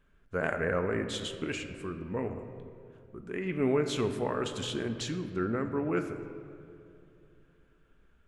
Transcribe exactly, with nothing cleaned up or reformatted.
That allayed suspicion for the moment, but they even went so far as to send two of their number with him.